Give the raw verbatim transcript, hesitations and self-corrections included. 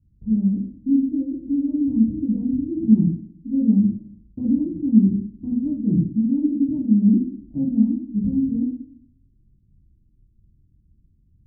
hello, मोनसे गुबुन दान्थे बिदान्थेनि उनाव जेब्ला अदम खाना आकबरजों मोगा-मोगि जादोंमोन अब्ला बिथांखौ